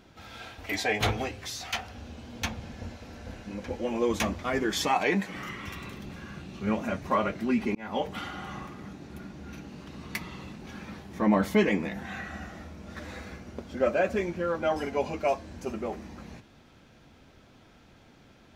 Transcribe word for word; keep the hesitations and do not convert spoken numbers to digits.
in case anything leaks. I'm going to put one of those on either side so we don't have product leaking out from our fitting there. So we got that taken care of. Now we're going to go hook up to the building.